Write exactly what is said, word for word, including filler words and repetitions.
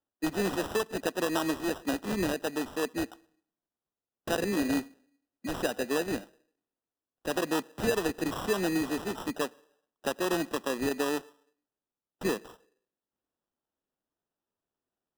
Единственный сотник, который нам известно имя, это был сотник Корнилий в десятой главе, который был первый крещенным из язычников, которому проповедовал Петр.